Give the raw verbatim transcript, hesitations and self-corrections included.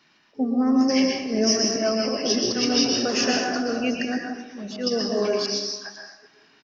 Ku mpamvu uyu muryango uhisemo gufasha abiga mu by'ubuvuzi